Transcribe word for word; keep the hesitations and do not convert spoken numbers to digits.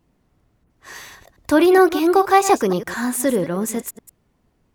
鳥の言語解釈に関する論説